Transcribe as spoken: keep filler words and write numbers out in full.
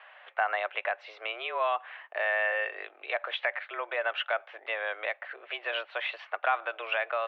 w danej aplikacji zmieniło. Jakoś tak lubię na przykład, nie wiem, jak widzę, że coś jest naprawdę dużego,